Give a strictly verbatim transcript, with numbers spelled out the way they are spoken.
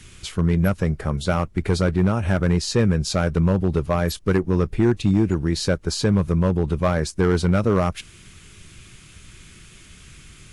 For me, nothing comes out because I do not have any SIM inside the mobile device, but it will appear to you to reset the SIM of the mobile device. There is another option.